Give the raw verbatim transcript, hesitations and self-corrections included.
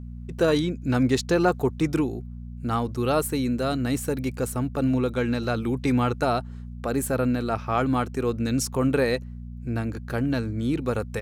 ತಂದೆತಾಯಿ ನಮ್ಗೆಷ್ಟೆಲ್ಲ ಕೊಟ್ಟಿದ್ರೂ ನಾವ್ ದುರಾಸೆಯಿಂದ ನೈಸರ್ಗಿಕ ಸಂಪನ್ಮೂಲಗಳ್ನೆಲ್ಲ ಲೂಟಿ ಮಾಡ್ತಾ ಪರಿಸರನೆಲ್ಲ ಹಾಳ್ ಮಾಡ್ತಿರೋದ್ ನೆನ್ಸ್ಕೊಂಡ್ರೆ ನಂಗ್ ಕಣ್ಣಲ್ಲ್ ನೀರ್ ಬರತ್ತೆ.